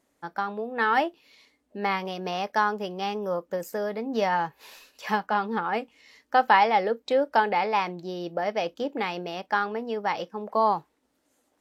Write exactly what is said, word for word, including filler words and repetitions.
Mà con muốn nói mà ngày mẹ con thì ngang ngược từ xưa đến giờ. Cho con hỏi, có phải là lúc trước con đã làm gì bởi vậy kiếp này mẹ con mới như vậy không cô?